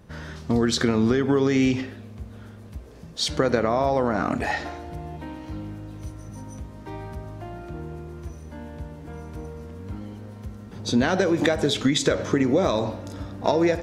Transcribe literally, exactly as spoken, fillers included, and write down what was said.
And we're just going to liberally spread that all around. So now that we've got this greased up pretty well, all we have